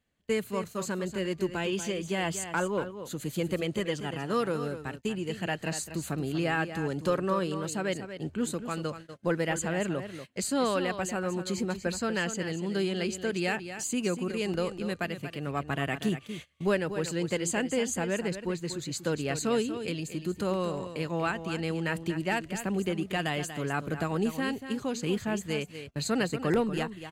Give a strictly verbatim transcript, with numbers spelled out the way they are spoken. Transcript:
forzosamente de tu país ya es algo suficientemente desgarrador, partir y dejar atrás tu familia, tu entorno y no saber incluso cuándo volverás a verlo. Eso le ha pasado a muchísimas personas en el mundo y en la historia, sigue ocurriendo y me parece que no va a parar aquí. Bueno, pues lo interesante es saber después de sus historias. Hoy el Instituto EGOA tiene una actividad que está muy dedicada a esto. La protagonizan hijos e hijas de personas de Colombia